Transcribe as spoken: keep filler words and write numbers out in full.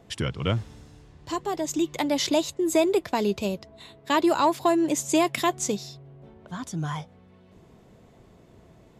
Stört, oder? Papa, das liegt an der schlechten Sendequalität. Radio Aufräumen ist sehr kratzig. Warte mal.